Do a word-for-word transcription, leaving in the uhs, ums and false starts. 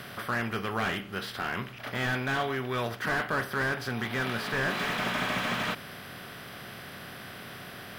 frame to the right this time. And now we will trap our threads and begin the stitch.